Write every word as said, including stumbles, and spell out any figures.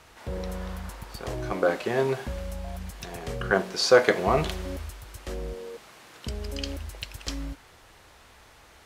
So I'll come back in and crimp the second one.